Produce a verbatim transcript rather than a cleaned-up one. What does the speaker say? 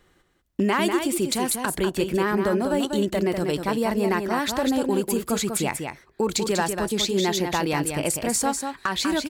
Nájdite si čas a príďte k nám do novej internetovej kaviarne na Kláštornej ulici v Košiciach. Určite vás poteší naše talianske espresso a široký